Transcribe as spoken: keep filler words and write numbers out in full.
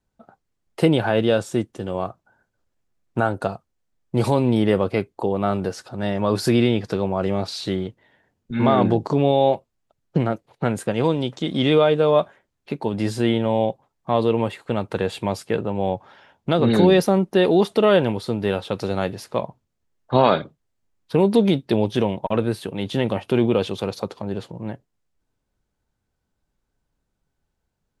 手に入りやすいっていうのは、なんか、日本にいれば結構なんですかね。まあ、薄切り肉とかもありますし、うまあ、ん。僕も、な、なんですか、日本にきいる間は結構自炊のハードルも低くなったりはしますけれども、なんか、京平うん。さんってオーストラリアにも住んでいらっしゃったじゃないですか。はい。その時ってもちろん、あれですよね。一年間一人暮らしをされてたって感じですもんね。